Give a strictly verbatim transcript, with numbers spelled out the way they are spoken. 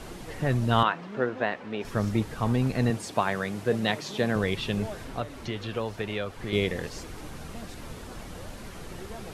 cannot prevent me from becoming and inspiring the next generation of digital video creators.